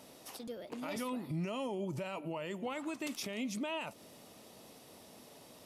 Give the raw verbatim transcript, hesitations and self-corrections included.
to do it in this I don't way. know that way. Why would they change math?